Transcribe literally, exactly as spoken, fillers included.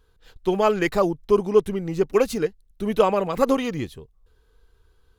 তোমার লেখা উত্তরগুলো তুমি নিজে পড়েছিলে? তুমি তো আমার মাথা ধরিয়ে দিয়েছ।